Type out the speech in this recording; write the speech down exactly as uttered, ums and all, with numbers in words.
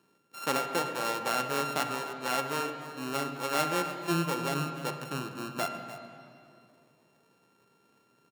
selected for whatever type whatever you want, whatever things that you want your person to do, but